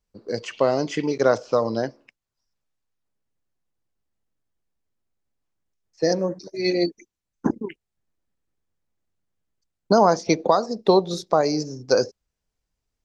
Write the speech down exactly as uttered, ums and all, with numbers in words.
É tipo a anti-imigração, né? Sendo que, não, acho que quase todos os países